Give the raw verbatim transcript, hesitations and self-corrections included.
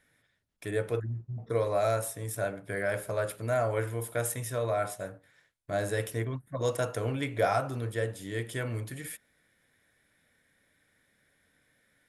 Queria poder me controlar, assim, sabe? Pegar e falar, tipo, não, hoje eu vou ficar sem celular, sabe? Mas é que nem como tu falou, tá tão ligado no dia a dia que é muito difícil.